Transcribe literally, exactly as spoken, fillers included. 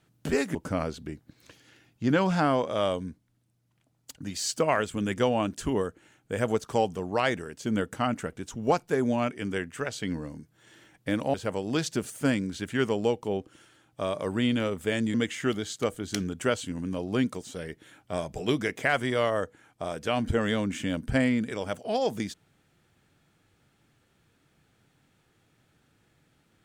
Big Cosby. You know how um, these stars, when they go on tour, they have what's called the rider. It's in their contract. It's what they want in their dressing room. And always have a list of things. If you're the local uh, arena venue, make sure this stuff is in the dressing room. And the link will say uh, Beluga Caviar, uh, Dom Perignon Champagne. It'll have all of these.